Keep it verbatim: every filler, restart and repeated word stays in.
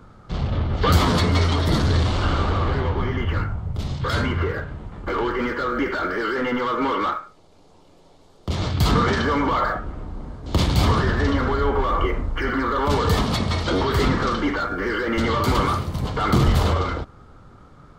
Звук увеличен. Пробитие. Гусеница сбита. Движение невозможно. Поврежден бак. Повреждение боеукладки. Чуть не взорвалось. Гусеница сбита. Движение невозможно. Танк уничтожен.